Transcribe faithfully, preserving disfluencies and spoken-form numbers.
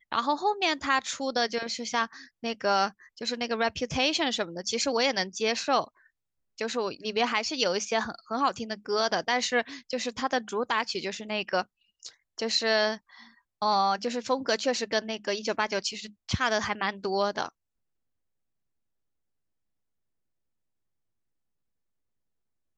然后后面他出的就是像那个就是那个 Reputation 什么的，其实我也能接受，就是我里边还是有一些很很好听的歌的，但是就是它的主打曲就是那个就是呃就是风格确实跟那个一九八九其实差的还蛮多的。